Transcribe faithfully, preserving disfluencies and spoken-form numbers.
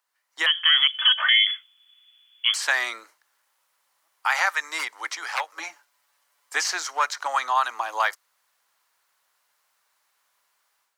Yeah. Saying, I have a need. Would you help me? This is what's going on in my life.